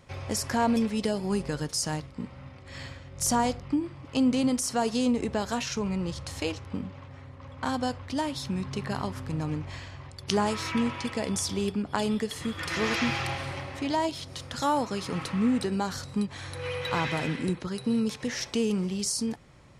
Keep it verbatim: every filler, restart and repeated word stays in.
Es kamen wieder ruhigere Zeiten. Zeiten, in denen zwar jene Überraschungen nicht fehlten, aber gleichmütiger aufgenommen, gleichmütiger ins Leben eingefügt wurden, vielleicht traurig und müde machten, aber im Übrigen mich bestehen ließen,